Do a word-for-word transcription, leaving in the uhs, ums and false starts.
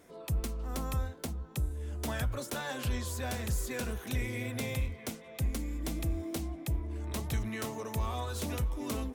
Моя простая жизнь вся из серых линий, но ты в нее ворвалась, как ураган.